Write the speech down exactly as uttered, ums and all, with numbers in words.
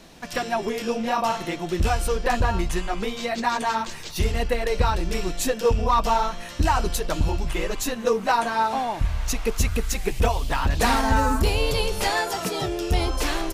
Chanya wilo miaba, they go with so danda needs in a me and nana. Gina Teregani, me with chillo muaba. Lalo chitam who get a chillo lada. Chicka chicka chicka dog da da da.